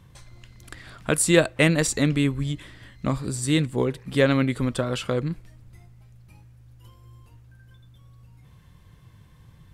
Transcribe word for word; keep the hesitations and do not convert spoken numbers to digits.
Falls ihr N S M B Wii noch sehen wollt, gerne mal in die Kommentare schreiben.